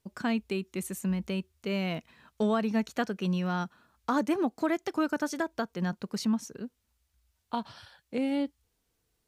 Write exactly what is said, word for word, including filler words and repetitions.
書いていって進めていって終わりが来た時には、あでもこれってこういう形だったって納得します？あえー、っ